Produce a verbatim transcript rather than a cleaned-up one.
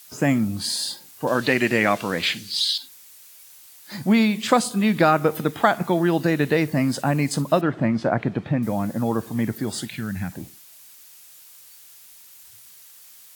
things for our day-to-day operations. We trust in you, God, but for the practical, real day-to-day things, I need some other things that I could depend on in order for me to feel secure and happy.